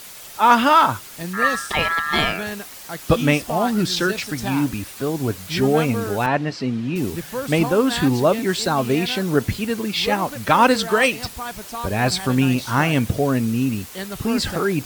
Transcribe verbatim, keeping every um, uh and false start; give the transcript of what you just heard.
Aha! And this has been a key But may all who search for attack. you be filled with joy Remember, and gladness in you. May those who love your salvation Indiana, repeatedly shout, God is great! But as for me, I am poor and needy. Please hurry